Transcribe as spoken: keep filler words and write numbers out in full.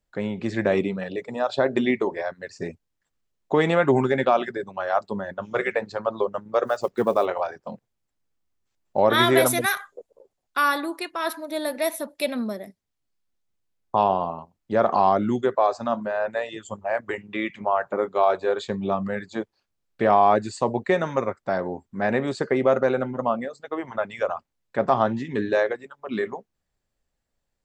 कहीं किसी डायरी में, लेकिन यार शायद डिलीट हो गया है मेरे से। कोई नहीं, मैं ढूंढ के निकाल के दे दूंगा यार तुम्हें, नंबर की टेंशन मत लो, नंबर मैं सबके पता लगवा देता हूँ। और हाँ किसी का वैसे नंबर? ना, आलू के पास मुझे लग रहा है सबके नंबर है। हाँ यार, आलू के पास ना मैंने ये सुना है, भिंडी टमाटर गाजर शिमला मिर्च प्याज सबके नंबर रखता है वो। मैंने भी उससे कई बार पहले नंबर मांगे हैं, उसने कभी मना नहीं करा। कहता हाँ जी मिल जाएगा जी, नंबर ले लो।